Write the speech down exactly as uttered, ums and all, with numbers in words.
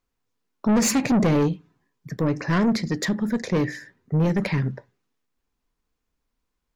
On the second day, the boy climbed to the top of a cliff near the camp.